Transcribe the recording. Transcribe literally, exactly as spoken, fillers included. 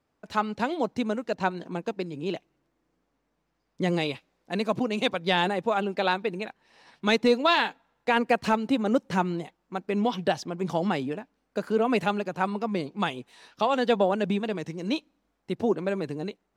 ทำทั้งหมดที่มนุษย์กระทำเนี่ยมันก็เป็นอย่างนี้แหละยังไงอ่ะอันนี้ก็พูดในแง่ปรัชญานะไอ้พวกอัลลุลกะลามเป็นอย่างนี้แหละหมายถึงว่าการกระทำที่มนุษย์ทำเนี่ยมันเป็นมุฮดัสมันเป็นของใหม่อยู่แล้วก็คือเราไม่ทำแล้วกระทำมันก็ใหม่เขาอาจจะบอกว่านบีไม่ได้หมายถึงอันนี้ที่พูดไม่ได้หมายถึงอันนี้